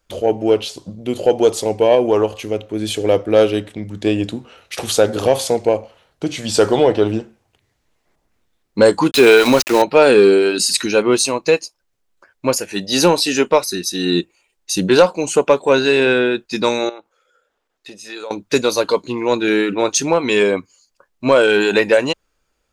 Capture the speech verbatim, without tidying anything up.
trois boîtes, deux, trois boîtes sympas, ou alors tu vas te poser sur la plage avec une bouteille et tout. Je trouve ça grave sympa. Toi, tu vis ça comment à Calvi? Bah écoute, euh, moi je te mens pas, euh, c'est ce que j'avais aussi en tête. Moi ça fait dix ans aussi que je pars, c'est c'est c'est bizarre qu'on se soit pas croisés. Euh, t'es dans t'es t'es dans- peut-être dans un camping loin de loin de chez moi, mais euh, moi euh, l'année dernière.